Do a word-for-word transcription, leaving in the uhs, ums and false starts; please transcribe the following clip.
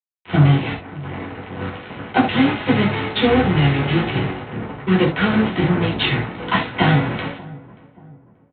A place of extraordinary beauty, with a constant nature, astounds.